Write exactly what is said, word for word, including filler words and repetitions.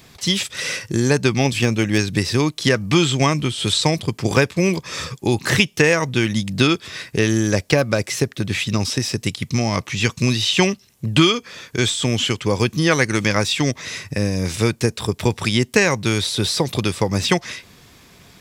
La demande vient de l'U S B C O qui a besoin de ce centre pour répondre aux critères de Ligue deux. La C A B accepte de financer cet équipement à plusieurs conditions. Deux sont surtout à retenir. L'agglomération veut être propriétaire de ce centre de formation